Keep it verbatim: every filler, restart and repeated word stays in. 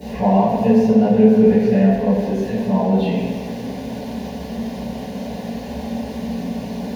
Trough is another good example of this technology.